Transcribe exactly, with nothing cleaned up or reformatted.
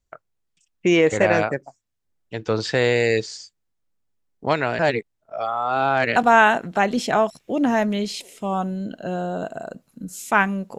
Sí, que ese era el era, tema. entonces, bueno, ahora, Aber weil ich auch unheimlich von, äh, Funk